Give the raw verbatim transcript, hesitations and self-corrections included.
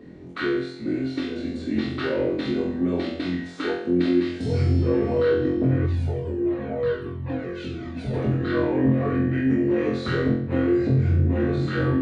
Restless entity, body I'm melting, fucking with, fucking know how to do it, fucking know how to do it. Fucking out, I ain't nigga, where's that day, where's that